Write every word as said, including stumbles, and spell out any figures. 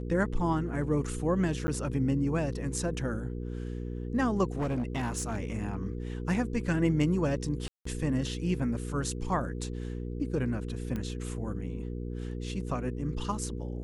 Thereupon I wrote four measures of a minuet and said to her, "Now look what an ass I am. I have begun a minuet and can't finish even the first part. Be good enough to finish it for me." She thought it impossible.